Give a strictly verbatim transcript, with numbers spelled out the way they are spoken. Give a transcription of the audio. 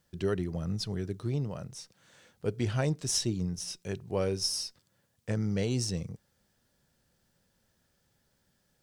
the dirty ones, and we're the green ones. But behind the scenes, it was amazing.